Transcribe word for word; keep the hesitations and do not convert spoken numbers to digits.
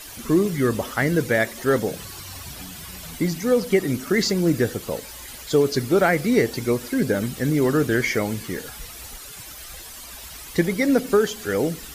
Prove your behind-the-back dribble. These drills get increasingly difficult, so it's a good idea to go through them in the order they're shown here. To begin the first drill,